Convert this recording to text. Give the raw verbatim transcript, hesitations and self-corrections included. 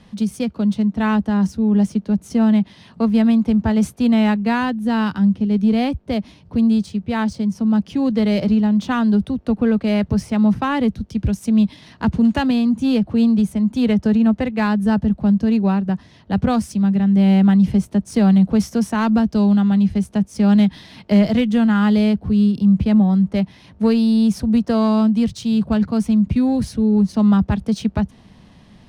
Oggi si è concentrata sulla situazione ovviamente in Palestina e a Gaza, anche le dirette, quindi ci piace insomma chiudere rilanciando tutto quello che possiamo fare, tutti i prossimi appuntamenti e quindi sentire Torino per Gaza per quanto riguarda la prossima grande manifestazione. Questo sabato una manifestazione eh, regionale qui in Piemonte. Vuoi subito dirci qualcosa in più su insomma partecipazione?